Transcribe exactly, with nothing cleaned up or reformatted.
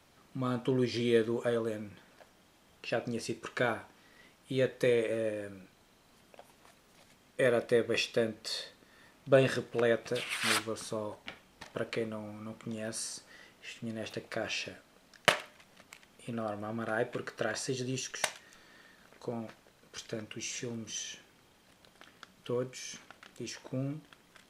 uma antologia do Alien que já tinha sido por cá e até uh, era até bastante bem repleta. Eu vou só, para quem não, não conhece, isto vinha nesta caixa enorme Amarai, porque traz seis discos com, portanto, os filmes todos, disco um,